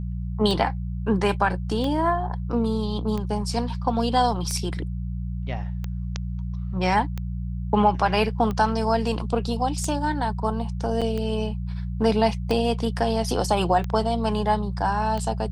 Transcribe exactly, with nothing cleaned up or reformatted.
Mira, de partida, mi mi intención es como ir a domicilio, Ya. ¿ya? Como para ir juntando igual dinero, porque igual se gana con esto de de la estética y así, o sea, igual pueden venir a mi casa,